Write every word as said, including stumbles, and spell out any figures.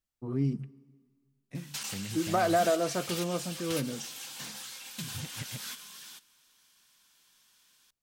Uy. En ese Va, la año. verdad, los sacos son bastante buenos.